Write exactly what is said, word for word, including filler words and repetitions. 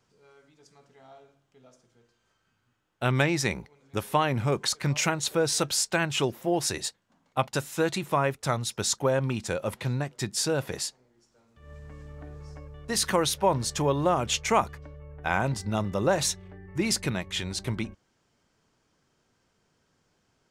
Amazing! The fine hooks can transfer substantial forces, up to thirty-five tons per square meter of connected surface. This corresponds to a large truck, and nonetheless, these connections can be